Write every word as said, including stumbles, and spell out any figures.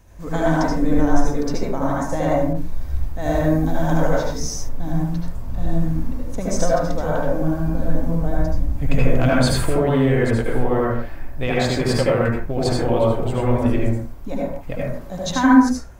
and I didn't realise they were tick bites then, um, and I had rashes, and um, things started to add up when I learned more about it. Okay, and that was four years before they actually discovered what it was, what was wrong with you? Yeah, yeah. A chance